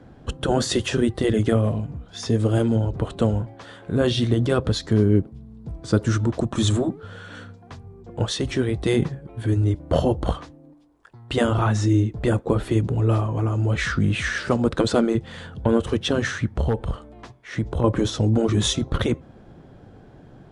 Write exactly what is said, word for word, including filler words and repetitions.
Autant en sécurité, les gars, c'est vraiment important. Là, j'ai les gars parce que ça touche beaucoup plus vous. En sécurité, venez propre, bien rasé, bien coiffé. Bon là, voilà, moi je suis, je suis en mode comme ça, mais en entretien, je suis propre. Je suis propre, je sens bon, je suis prêt.